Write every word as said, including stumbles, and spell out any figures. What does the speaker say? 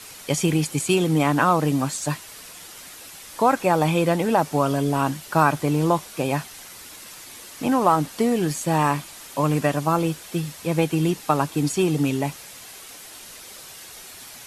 ja siristi silmiään auringossa. Korkealla heidän yläpuolellaan kaarteli lokkeja. Minulla on tylsää, Oliver valitti ja veti lippalakin silmille.